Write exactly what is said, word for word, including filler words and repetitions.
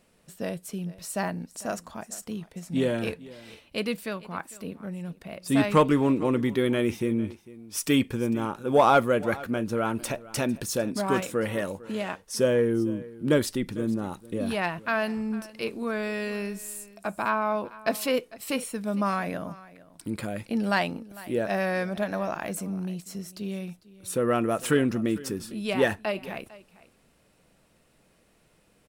thirteen percent. So that's quite steep, isn't yeah. it? It, it did feel quite steep running up it. So, so you probably wouldn't want to be doing anything steeper than that. What I've read recommends around ten percent is right. good for a hill. Yeah. So no steeper than that. Yeah. Yeah, and it was about a fi- fifth of a mile. Okay. In length. Yeah. Um, I don't know what that is in metres, do you? So around about three hundred metres. Yeah. yeah. Okay.